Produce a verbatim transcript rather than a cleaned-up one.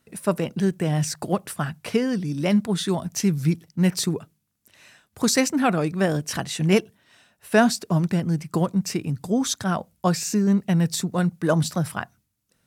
forvandlet deres grund fra kedelig landbrugsjord til vild natur. Processen har dog ikke været traditionel. Først omdannede de grunden til en grusgrav, og siden er naturen blomstret frem.